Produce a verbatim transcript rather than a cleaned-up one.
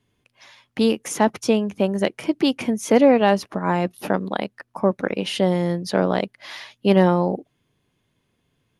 be accepting things that could be considered as bribes from like corporations or like, you know,